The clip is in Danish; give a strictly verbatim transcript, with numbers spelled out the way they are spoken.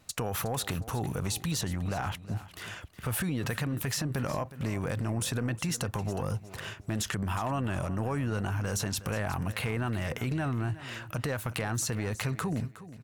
stor forskel på, hvad vi spiser juleaften. På Fyn, der kan man fx opleve, at nogen sætter medister på bordet, mens københavnerne og nordjyderne har ladet sig inspirere af amerikanerne og englænderne, og derfor gerne serverer kalkun.